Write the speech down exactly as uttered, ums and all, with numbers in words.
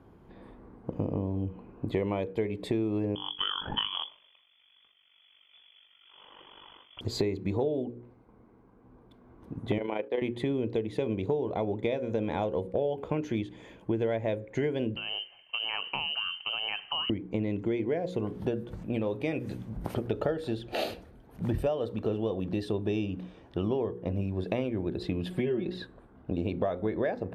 Um, Jeremiah thirty-two, it says, behold, Jeremiah thirty-two and thirty-seven, behold, I will gather them out of all countries whither I have driven, and in great wrath. So, the, you know, again, the, the curses befell us because what? We disobeyed the Lord, and he was angry with us. He was furious. He brought great wrath upon us.